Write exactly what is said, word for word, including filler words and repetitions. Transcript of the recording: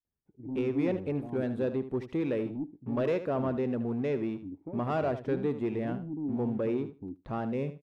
avian influenza ਦੀ ਪੁਸ਼ਟੀ ਲਈ ਮਰੇ ਕਾਵਾਂ ਦੇ ਨਮੂਨੇ ਵੀ ਮਹਾਰਾਸ਼ਟਰ ਦੇ ਜ਼ਿਲ੍ਹਿਆਂ ਮੁੰਬਈ, ਥਾਣੇ,